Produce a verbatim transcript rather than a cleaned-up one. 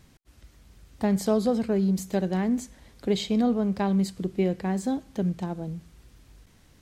Tan sols els raïms tardans, creixent al bancal més proper a casa, temptaven.